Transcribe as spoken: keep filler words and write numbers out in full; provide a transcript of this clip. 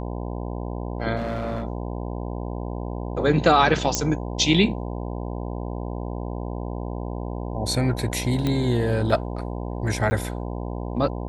آه... طب انت عارف عاصمة تشيلي؟ عاصمة تشيلي؟ آه، لا، مش عارفها.